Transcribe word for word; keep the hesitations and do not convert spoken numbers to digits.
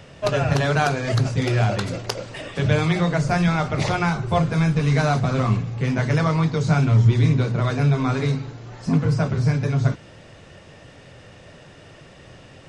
de celebrar de festividade. Pepe Domingo Castaño é unha persona fortemente ligada a Padrón, que ainda que leva moitos anos vivindo e traballando en Madrid, sempre está presente nos